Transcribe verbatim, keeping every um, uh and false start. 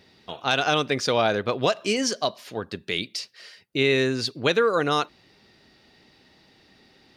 I don't think so either. But what is up for debate is whether or not